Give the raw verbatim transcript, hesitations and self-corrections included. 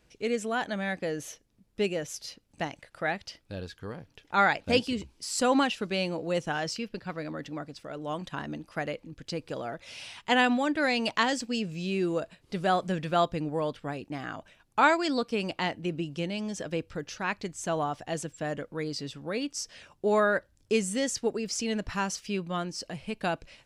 It is Latin America's biggest bank, correct? That is correct. All right. Thank, Thank you. you so much for being with us. You've been covering emerging markets for a long time, and credit in particular. And I'm wondering, as we view develop, the developing world right now, are we looking at the beginnings of a protracted sell-off as the Fed raises rates, or is this what we've seen in the past few months, a hiccup